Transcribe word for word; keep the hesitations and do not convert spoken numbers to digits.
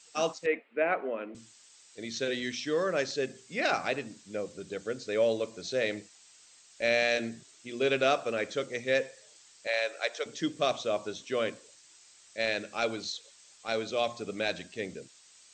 I'll take that one. And he said, are you sure? And I said, yeah, I didn't know the difference. They all looked the same. And he lit it up and I took a hit and I took two puffs off this joint and I was, I was off to the Magic Kingdom.